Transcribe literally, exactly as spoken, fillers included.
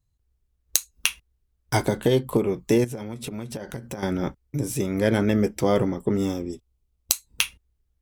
Akakaikuru teezamu kimwe kya kataano nizingana n'emitwaro makumyabiri.